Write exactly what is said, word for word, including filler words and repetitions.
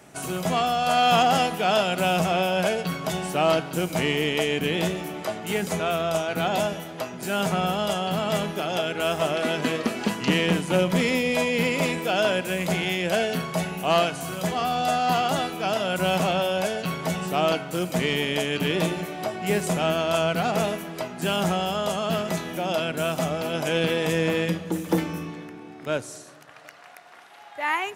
गा रहा है साथ मेरे ये सारा जहां गा रहा है, ये ज़मीं गा रही है, आसमां गा रहा है साथ मेरे ये सारा जहां गा रहा है। बस। थैंक